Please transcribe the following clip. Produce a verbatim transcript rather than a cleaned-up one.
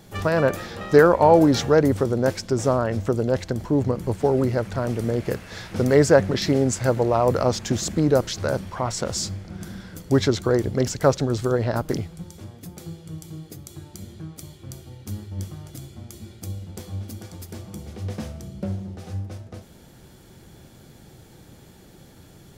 Planet, they're always ready for the next design, for the next improvement before we have time to make it. The Mazak machines have allowed us to speed up that process, which is great. It makes the customers very happy.